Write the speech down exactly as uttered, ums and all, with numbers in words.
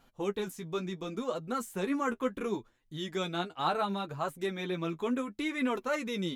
Hotel ಸಿಬ್ಬಂದಿ ಬಂದು ಅದ್ನ ಸರಿ ಮಾಡ್ಕೊಟ್ರು. ಈಗ ನಾನ್ ಆರಾಮಾಗ್ ಹಾಸ್ಗೆ ಮೇಲೆ ಮಲ್ಕೊಂಡು ಟಿವಿ ನೋಡ್ತಾ ಇದೀನಿ.